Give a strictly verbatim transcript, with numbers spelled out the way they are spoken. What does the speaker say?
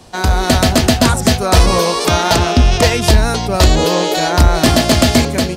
Rasga tua roupa, beijando tua boca.